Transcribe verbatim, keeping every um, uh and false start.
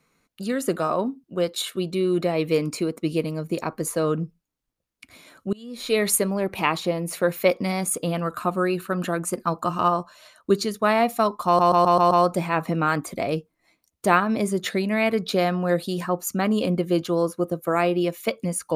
years ago, which we do dive into at the beginning of the episode, we share similar passions for fitness and recovery from drugs and alcohol, which is why I felt called to have him on today. Dom is a trainer at a gym where he helps many individuals with a variety of fitness goals.